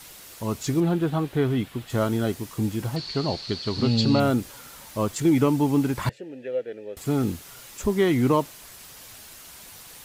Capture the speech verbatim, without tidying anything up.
어, 지금 현재 상태에서 입국 제한이나 입국 금지를 할 필요는 없겠죠. 그렇지만 음. 어, 지금 이런 부분들이 다시 문제가 되는 것은 초기에 유럽